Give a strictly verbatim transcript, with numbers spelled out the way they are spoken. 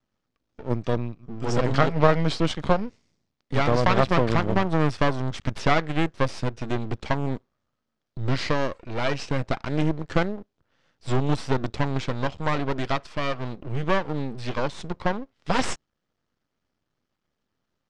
Und dann ist der Krankenwagen nicht durchgekommen? Ja, das war nicht mal ein Krankenwagen, sondern es war so ein Spezialgerät, was hätte den Betonmischer leichter hätte anheben können. So musste der Betonmischer nochmal über die Radfahrerin rüber, um sie rauszubekommen. Was?